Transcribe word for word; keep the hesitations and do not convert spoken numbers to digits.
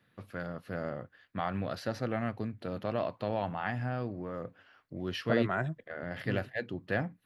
في في مع المؤسسة اللي أنا كنت طالع أتطوع معاها و... فرق وشوية معاها. آه، مم. خلافات وبتاع.